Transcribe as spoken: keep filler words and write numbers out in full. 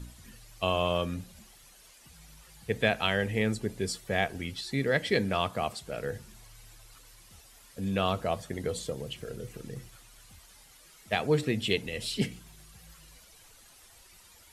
Um, hit that Iron Hands with this Fat Leech Seed, or actually a knockoff's better. A knockoff's going to go so much further for me. That was legitness.